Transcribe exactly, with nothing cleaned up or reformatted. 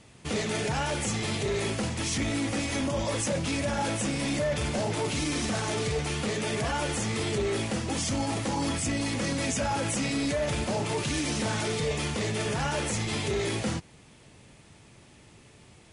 Generácie, živíme odsekirácie, obohývanie generácie, ušúpu civilizácie, obohývanie generácie.